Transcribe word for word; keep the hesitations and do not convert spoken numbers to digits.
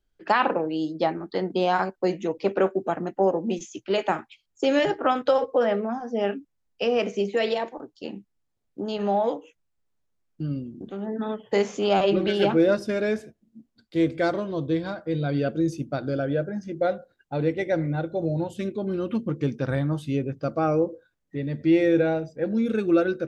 carro y ya no tendría pues yo que preocuparme por bicicleta. Sí, de pronto podemos hacer ejercicio allá porque ni modo, Mm, entonces no sé si hay Lo que se vía. puede hacer es que el carro nos deja en la vía principal. De la vía principal habría que caminar como unos cinco minutos porque el terreno sí es destapado, tiene piedras, es muy irregular el terreno.